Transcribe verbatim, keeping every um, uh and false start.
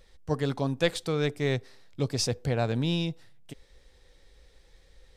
Porque el contexto de que lo que se espera de mí,